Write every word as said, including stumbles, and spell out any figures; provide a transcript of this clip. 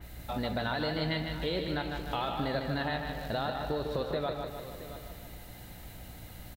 आपने बना लेने हैं। एक नक्श आपने रखना है रात को सोते वक्त